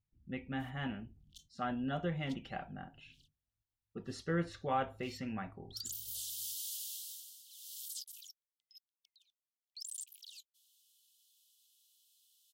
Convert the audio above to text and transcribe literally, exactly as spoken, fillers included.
McMahon signed another handicap match, with the Spirit Squad facing Michaels.